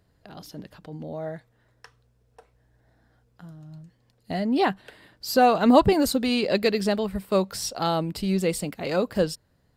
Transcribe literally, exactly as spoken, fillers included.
I'll send a couple more. Um, and yeah, so I'm hoping this will be a good example for folks um, to use Async dot I O, because